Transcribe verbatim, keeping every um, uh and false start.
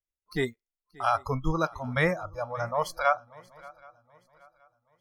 che a condurla con me abbiamo la nostra